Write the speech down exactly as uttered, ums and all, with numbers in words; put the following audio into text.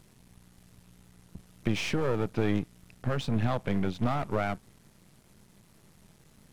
be sure that the person helping does not wrap